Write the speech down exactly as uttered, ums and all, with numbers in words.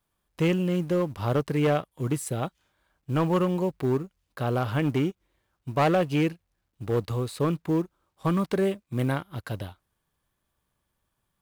ᱛᱮᱞ ᱱᱟᱹᱭ ᱫᱚ ᱵᱷᱟᱨᱚᱛ ᱨᱮᱭᱟᱜ ᱳᱲᱤᱥᱟ ᱱᱚᱵᱚᱨᱚᱝᱜᱚᱯᱩᱨ, ᱠᱟᱞᱟᱦᱟᱱᱰᱤ, ᱵᱟᱞᱟᱜᱤᱨ, ᱵᱳᱫᱷᱳ ᱥᱳᱱᱯᱩᱨ ᱦᱚᱱᱚᱛ ᱨᱮ ᱢᱮᱱᱟᱜ ᱟᱠᱟᱫᱟ ᱾